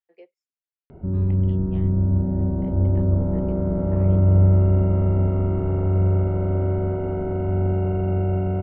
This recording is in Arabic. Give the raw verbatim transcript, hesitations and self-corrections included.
ناجتس أكيد يعني بتاخد ناجتس عادي.